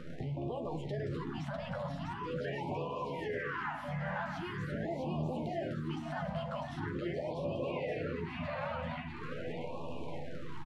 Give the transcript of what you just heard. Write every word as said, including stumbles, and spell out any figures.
Bueno, ustedes son mis amigos. Así es, ustedes son mis amigos.